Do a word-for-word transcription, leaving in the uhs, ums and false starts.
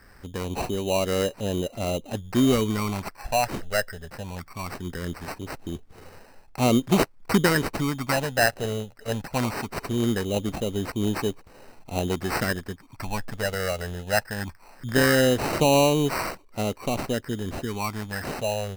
Dan Shearwater, and uh, a duo known as Cross Record. It's Emily Cross and Dan Jasinski. Um, these two bands toured together back in, in twenty sixteen. They love each other's music. Uh, they decided to, to work together on a new record. Their songs, uh, Cross Record and Shearwater, their songs